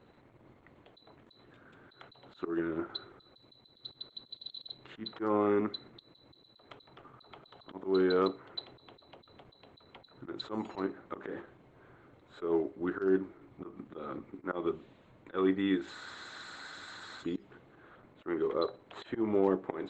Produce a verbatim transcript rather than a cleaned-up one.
So we're going to keep going all the way up. And at some point, okay, so we heard the, the, now the L E D is beep. So we're going to go up two more points.